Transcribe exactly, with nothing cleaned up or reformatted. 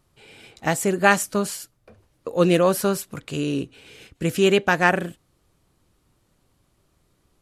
hacer gastos onerosos porque prefiere pagar